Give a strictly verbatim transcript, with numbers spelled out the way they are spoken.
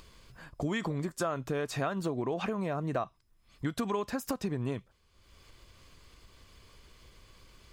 고위공직자한테 제한적으로 활용해야 합니다. 유튜브로 테스터티비님,